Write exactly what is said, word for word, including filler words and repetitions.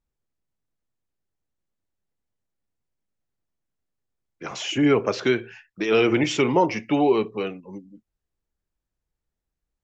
Bien sûr, parce que les revenus seulement du taux, euh,